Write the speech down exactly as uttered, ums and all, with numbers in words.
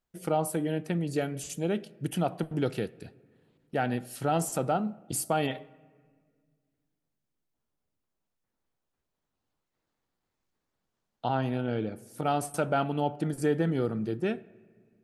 Fransa yönetemeyeceğini düşünerek bütün hattı bloke etti. Yani Fransa'dan İspanya... Aynen öyle. Fransa ben bunu optimize edemiyorum dedi.